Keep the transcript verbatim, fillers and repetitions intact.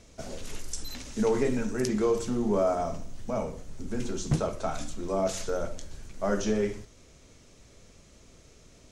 You know, we're getting ready to go through, uh, well, we've been through some tough times. We lost uh, R J